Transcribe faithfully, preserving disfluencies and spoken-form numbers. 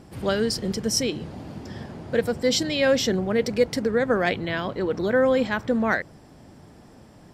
flows into the sea. But if a fish in the ocean wanted to get to the river right now, it would literally have to march.